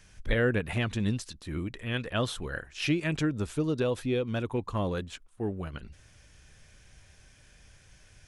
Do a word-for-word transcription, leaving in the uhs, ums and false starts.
Paired at Hampton Institute and elsewhere, she entered the Philadelphia Medical College for Women.